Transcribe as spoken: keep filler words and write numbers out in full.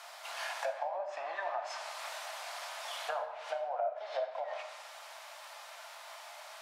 Det får väl se, Jonas. Ja, men våra tio kommer.